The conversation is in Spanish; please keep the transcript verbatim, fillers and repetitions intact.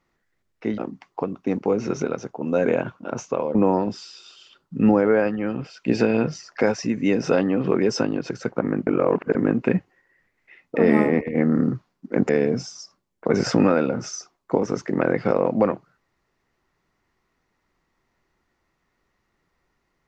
que ya cuánto tiempo es desde la secundaria hasta ahora, unos nueve años, quizás casi diez años o diez años exactamente, lo obviamente. Uh-huh. Eh, entonces, pues es una de las cosas que me ha dejado, bueno,